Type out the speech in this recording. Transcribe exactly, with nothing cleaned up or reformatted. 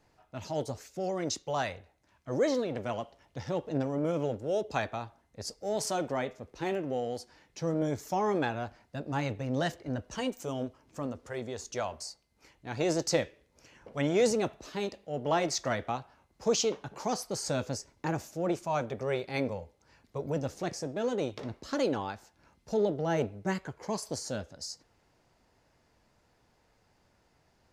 that holds a four inch blade. Originally developed to help in the removal of wallpaper, it's also great for painted walls to remove foreign matter that may have been left in the paint film from the previous jobs. Now here's a tip. When you're using a paint or blade scraper, push it across the surface at a forty-five degree angle. But with the flexibility in the putty knife, pull the blade back across the surface.